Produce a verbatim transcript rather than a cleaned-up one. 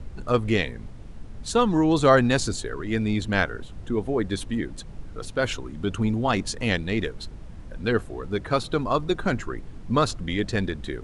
of game. Some rules are necessary in these matters to avoid disputes, especially between whites and natives, and therefore the custom of the country must be attended to.